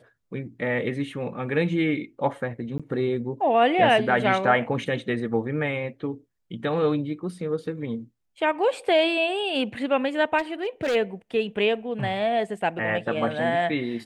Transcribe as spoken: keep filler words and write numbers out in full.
o em- é, existe um- uma grande oferta de emprego, e a Olha, cidade já, está em constante desenvolvimento. Então, eu indico sim você vir. já gostei, hein? Principalmente da parte do emprego, porque emprego, né? Você sabe como É, é tá que é, bastante né? difícil.